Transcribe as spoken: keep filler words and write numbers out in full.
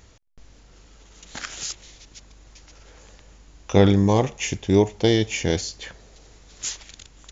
кальмар четвертая часть